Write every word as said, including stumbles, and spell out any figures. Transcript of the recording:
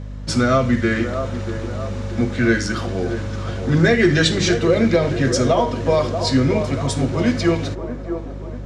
צנעה בידי מוקירי זכרו. מנגד, יש מי שטוען גם כי אצל לאוטרבאך ציונות וקוסמופוליטיות